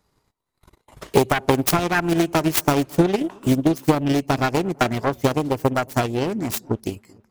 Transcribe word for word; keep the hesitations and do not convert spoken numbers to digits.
Eta pentsaera militarista itzuli, industria militarraren eta negozioaren defendatzaileen eskutik.